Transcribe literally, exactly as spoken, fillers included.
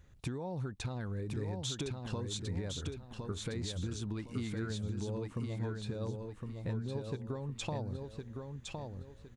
Through all her tirade, they had stood close together, her face visibly eager in the glow from the hotel, and Milt had grown taller.